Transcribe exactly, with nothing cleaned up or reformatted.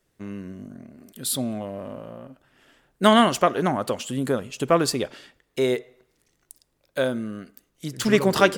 sont... Euh... Non, non, non, je parle... Non, attends, je te dis une connerie. Je te parle de Sega. Et... Euh, tous les contrats...